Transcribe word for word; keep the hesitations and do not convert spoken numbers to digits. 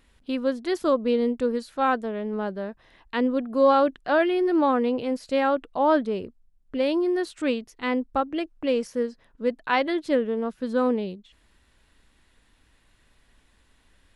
He was disobedient to his father and mother and would go out early in the morning and stay out all day, playing in the streets and public places with idle children of his own age.